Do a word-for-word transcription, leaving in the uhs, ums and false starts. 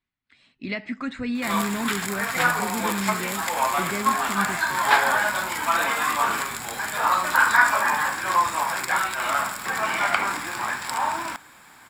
Il a pu côtoyer un élan de joueurs comme Diego Dominguez et David Campestre.